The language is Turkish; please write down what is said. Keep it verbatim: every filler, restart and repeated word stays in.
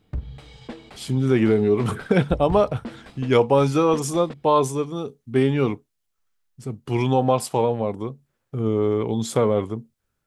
Şimdi de giremiyorum. Ama yabancılar arasından bazılarını beğeniyorum. Mesela Bruno Mars falan vardı. Ee, onu severdim.